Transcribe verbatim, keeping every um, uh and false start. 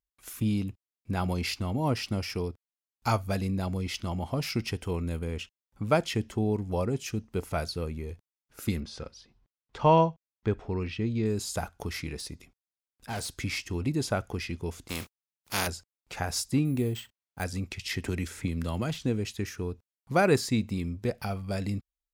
فیلم، نمایشنامه آشنا شد، اولین نمایشنامه هاش رو چطور نوشت و چطور وارد شد به فضای فیلمسازی تا به پروژه سگ‌کشی رسیدیم. از پیش تولید سگ‌کشی گفتیم، از کستینگش، از اینکه چطوری فیلمنامه‌اش نوشته شد و رسیدیم به اولین